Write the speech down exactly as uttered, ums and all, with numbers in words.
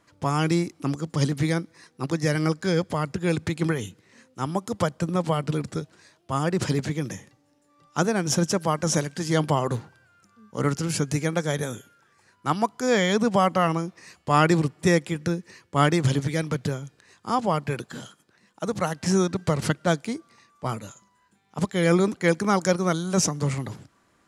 പാടി നമുക്ക് ഫലിപ്പിക്കാൻ, നമുക്ക് ജനങ്ങൾക്ക് പാട്ട് കേൾപ്പിക്കുമ്പോഴേ നമുക്ക് പറ്റുന്ന പാട്ടിലെടുത്ത് പാടി ഫലിപ്പിക്കണ്ടേ? അതിനനുസരിച്ച് പാട്ട് സെലക്ട് ചെയ്യാൻ പാടും. ഓരോരുത്തരും ശ്രദ്ധിക്കേണ്ട കാര്യം അത്. നമുക്ക് ഏത് പാട്ടാണ് പാടി വൃത്തിയാക്കിയിട്ട് പാടി ഫലിപ്പിക്കാൻ പറ്റുക, ആ പാട്ട് എടുക്കുക. അത് പ്രാക്ടീസ് ചെയ്തിട്ട് പെർഫെക്റ്റാക്കി പാടുക. അപ്പോൾ കേൾ കേൾക്കുന്ന ആൾക്കാർക്ക് നല്ല സന്തോഷം ഉണ്ടാവും.